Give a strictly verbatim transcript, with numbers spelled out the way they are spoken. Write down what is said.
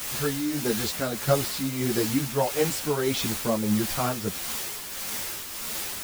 for you that just kind of comes to you, that you draw inspiration from in your times of